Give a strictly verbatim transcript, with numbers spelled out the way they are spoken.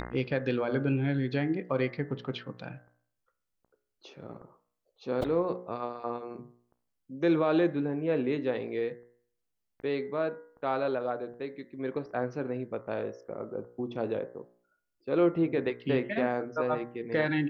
एक है दिलवाले दुल्हनिया ले जाएंगे और एक है कुछ कुछ होता है। अच्छा चलो, दिलवाले दुल्हनिया ले जाएंगे पे एक बार ताला लगा देते हैं, क्योंकि मेरे को आंसर नहीं पता है इसका, अगर पूछा जाए तो। चलो ठीक है, देखते हैं क्या आंसर है कि नहीं। कह रहे हैं